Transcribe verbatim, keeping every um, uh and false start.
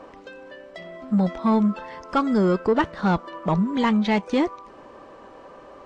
Một hôm, con ngựa của Bách Hợp bỗng lăn ra chết.